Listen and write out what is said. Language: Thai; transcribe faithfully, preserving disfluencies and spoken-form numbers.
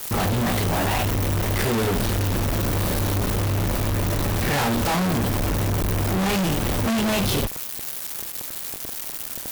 ก่อนนี่หมายถึงอะไรคือเราต้องไม่ไม่ไม่คิด